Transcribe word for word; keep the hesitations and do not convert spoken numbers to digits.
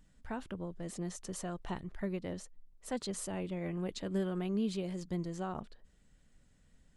profitable business to sell patent purgatives, such as cider in which a little magnesia has been dissolved.